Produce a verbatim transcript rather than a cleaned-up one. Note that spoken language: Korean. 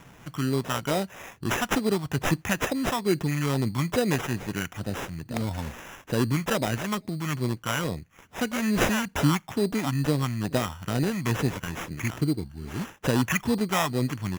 근로자가 사측으로부터 집회 참석을 독려하는 문자 메시지를 받았습니다. 어허. 자, 이 문자 마지막 부분을 보니까요. 확인 시 B코드 인정합니다 라는 메시지가 있습니다. B코드가 뭐예요? 자, 이 B코드가 뭔지 보니까